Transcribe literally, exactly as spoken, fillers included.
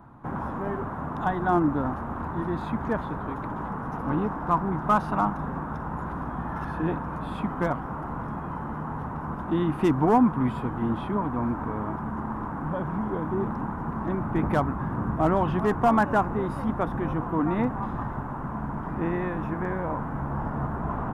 Island, il est super ce truc. Vous voyez par où il passe là? C'est super. Et il fait beau en plus, bien sûr, donc euh, la vue elle est impeccable. Alors je vais pas m'attarder ici parce que je connais et je vais